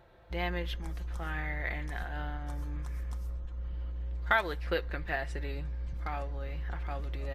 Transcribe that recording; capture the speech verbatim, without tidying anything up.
damage multiplier, and um, probably clip capacity. Probably, I'll probably do that.